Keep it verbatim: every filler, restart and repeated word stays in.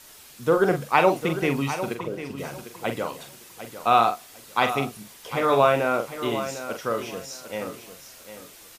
they're gonna. I don't think they lose to the Colts again. I don't. Uh, I think Carolina is atrocious, and